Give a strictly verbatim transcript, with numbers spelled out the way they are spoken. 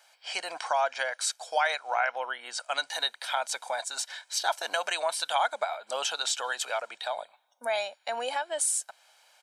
hidden projects, quiet rivalries, unintended consequences, stuff that nobody wants to talk about. And those are the stories we ought to be telling. Right. And we have this